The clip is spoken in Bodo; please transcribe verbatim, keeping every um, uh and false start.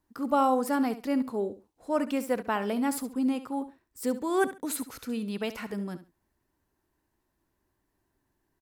गोबाव जानाय ट्रेनखौ हर गेजेर बारलायना सौफैनायखौ जोबोद उसु खुथुयै नेबाय थादोंमोन।